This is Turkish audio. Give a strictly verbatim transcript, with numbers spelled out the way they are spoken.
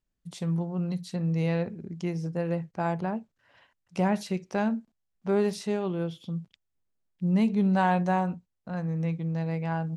için, bu bunun için diye gezide rehberler. Gerçekten böyle şey oluyorsun. Ne günlerden hani ne günlere gelmiş.